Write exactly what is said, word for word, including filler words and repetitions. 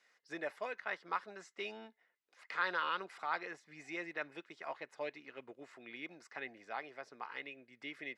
sind erfolgreich, machen das Ding. Keine Ahnung, Frage ist, wie sehr sie dann wirklich auch jetzt heute ihre Berufung leben. Das kann ich nicht sagen. Ich weiß nur bei einigen, die definitiv